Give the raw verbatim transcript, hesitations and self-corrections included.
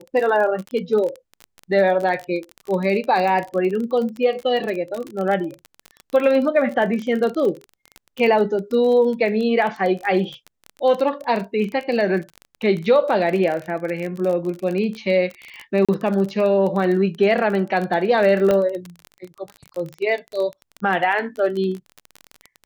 pero la verdad es que yo, de verdad, que coger y pagar por ir a un concierto de reggaetón, no lo haría. Por lo mismo que me estás diciendo tú, que el autotune, que mira, o sea, hay, hay otros artistas que, la, que yo pagaría, o sea, por ejemplo, Grupo Nietzsche, me gusta mucho Juan Luis Guerra, me encantaría verlo en, en concierto, Mar Anthony,